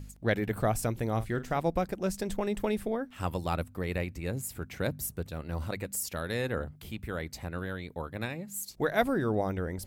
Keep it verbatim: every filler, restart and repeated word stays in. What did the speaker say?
Ready to cross something off your travel bucket list in twenty twenty-four? Have a lot of great ideas for trips, but don't know how to get started or keep your itinerary organized? Wherever you're wandering,